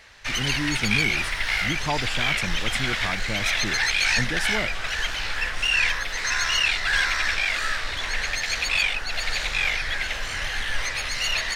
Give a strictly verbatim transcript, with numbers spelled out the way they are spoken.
Interviews and news, you call the shots on what's in your podcast too. And guess what?